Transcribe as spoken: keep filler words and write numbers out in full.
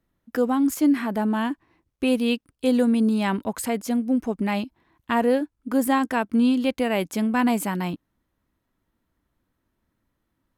गोबांसिन हादामा ferric aluminium अक्साइडजों बुंफबनाय आरो गोजा गाबनि लेटेराइटजों बानायजानाय।